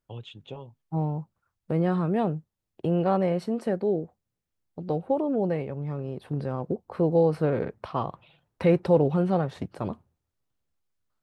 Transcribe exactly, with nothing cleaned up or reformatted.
아, 진짜? 어, 왜냐하면 인간의 신체도 어떤 호르몬의 영향이 존재하고 그것을 다 데이터로 환산할 수 있잖아.